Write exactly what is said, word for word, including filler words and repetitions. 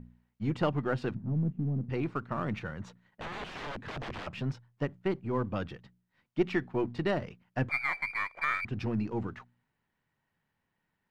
You tell Progressive how much you want to pay for car insurance and coverage options that fit your budget. Get your quote today at to join the over